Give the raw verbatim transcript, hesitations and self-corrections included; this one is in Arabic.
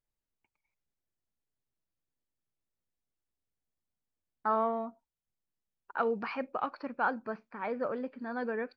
اه. او بحب اكتر بقى الباستا، عايزه اقولك ان انا جربت